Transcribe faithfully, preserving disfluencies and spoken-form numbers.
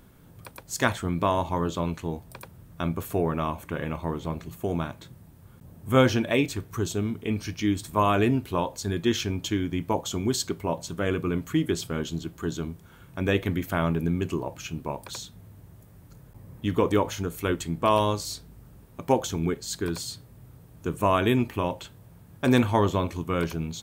scatter and bar horizontal, and before and after in a horizontal format. Version eight of Prism introduced violin plots in addition to the box and whisker plots available in previous versions of Prism, and they can be found in the middle option box. You've got the option of floating bars, a box and whiskers, the violin plot, and then horizontal versions